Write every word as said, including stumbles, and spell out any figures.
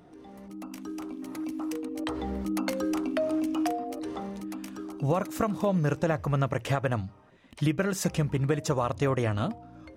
work from home നിർത്തലാക്കുമെന്ന പ്രഖ്യാപനം liberal സഖ്യം പിൻവലിച്ച വാർത്തയോടെയാണ്